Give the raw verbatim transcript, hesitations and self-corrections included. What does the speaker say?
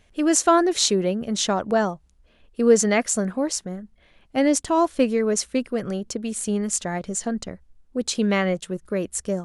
He was fond of shooting and shot well. He was an excellent horseman, and his tall figure was frequently to be seen astride his hunter, which he managed with great skill.